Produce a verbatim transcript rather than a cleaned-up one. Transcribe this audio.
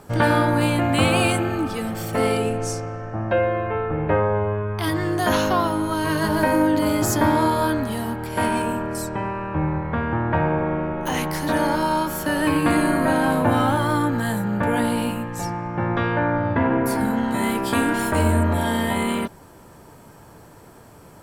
blowing in your face, and the whole world is on your case. I could offer you a warm embrace to make you feel my